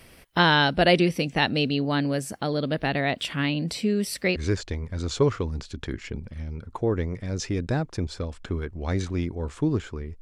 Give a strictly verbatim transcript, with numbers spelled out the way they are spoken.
Uh, but I do think that maybe one was a little bit better at trying to scrape. Existing as a social institution, and according as he adapts himself to it wisely or foolishly,